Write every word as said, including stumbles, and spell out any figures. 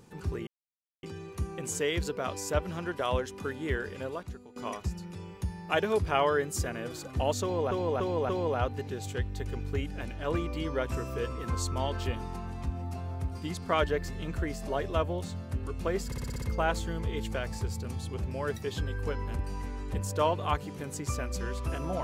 complete and saves about seven hundred dollars per year in electrical costs. Idaho Power incentives also allow, allowed the district to complete an L E D retrofit in the small gym. These projects increased light levels, replaced classroom H V A C systems with more efficient equipment, installed occupancy sensors, and more.